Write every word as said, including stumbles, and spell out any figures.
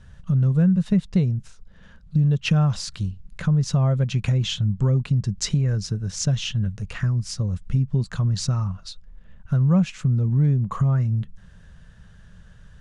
On November fifteenth, Lunacharsky, Commissar of Education, broke into tears at the session of the Council of People's Commissars and rushed from the room crying,